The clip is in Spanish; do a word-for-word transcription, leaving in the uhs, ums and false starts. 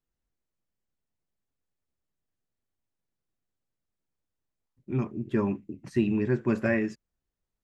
No, yo, sí, mi respuesta es